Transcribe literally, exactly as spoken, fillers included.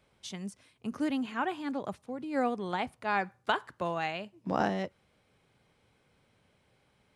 including how to handle a forty-year-old lifeguard fuckboy. What?